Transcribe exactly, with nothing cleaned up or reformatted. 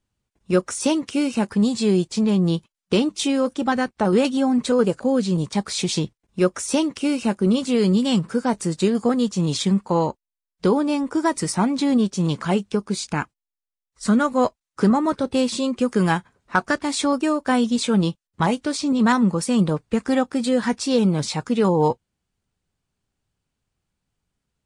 翌せんきゅうひゃくにじゅういちねんに電柱置き場だった上祇園町で工事に着手し、翌せんきゅうひゃくにじゅうにねんくがつじゅうごにちに竣工。同年くがつさんじゅうにちに開局した。その後、熊本逓信局が博多商業会議所に毎年にまんごせんろっぴゃくろくじゅうはちえんの借料を